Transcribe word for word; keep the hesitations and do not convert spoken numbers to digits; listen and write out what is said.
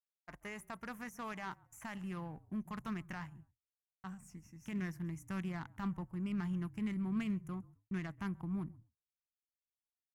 parte de esta profesora salió un cortometraje. Ah, sí, sí, sí. Que no es una historia tampoco, y me imagino que en el momento no era tan común.